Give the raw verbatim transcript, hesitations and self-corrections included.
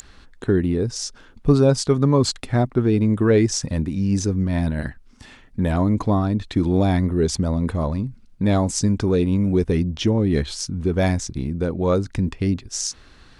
courteous, possessed of the most captivating grace and ease of manner, now inclined to languorous melancholy, now scintillating with a joyous vivacity that was contagious.